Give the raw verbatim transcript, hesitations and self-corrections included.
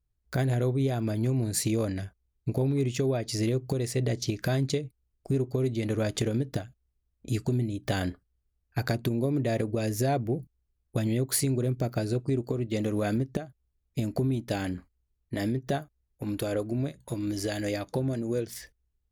kandi hariho obu yamanya omunsi yoona. Nk'omwishiki owakizire kukoresa edakiika nkye kwiruka orugyendo rwa kilomita ikumi n'itaano, akatunga omudaari gwa zaabu gwanyoire kusingura empaka z'okwiruka orugyendo rwa mita enkumi itaano na mita omutwaro gumwe omu mizaano ya Commonwealth.